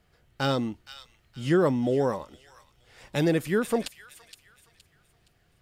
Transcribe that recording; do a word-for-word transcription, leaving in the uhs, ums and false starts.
um, you're a moron. And then if you're from